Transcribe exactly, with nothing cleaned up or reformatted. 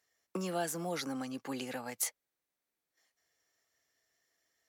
невозможно манипулировать.